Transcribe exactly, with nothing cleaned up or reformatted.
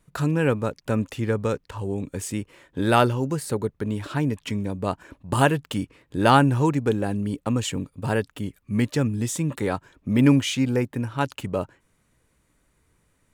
ꯈꯪꯅꯔꯕ ꯇꯝꯊꯤꯔꯕ ꯊꯧꯑꯣꯡ ꯑꯁꯤ ꯂꯥꯜꯍꯧꯕ ꯁꯧꯒꯠꯄꯅꯤ ꯍꯥꯏꯅ ꯆꯤꯡꯅꯕ ꯚꯥꯔꯠꯀꯤ ꯂꯥꯟ ꯍꯧꯔꯤꯕ ꯂꯥꯟꯃꯤ ꯑꯃꯁꯨꯡ ꯚꯥꯔꯠꯀꯤ ꯃꯤꯆꯝ ꯂꯤꯁꯤꯡ ꯀꯌꯥ ꯃꯤꯅꯨꯡꯁꯤ ꯂꯩꯇꯅ ꯍꯥꯠꯈꯤꯕ